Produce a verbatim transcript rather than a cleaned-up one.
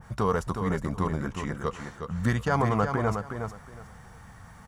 Tu resto qui nei dintorni del circo. Vi richiamo non appena...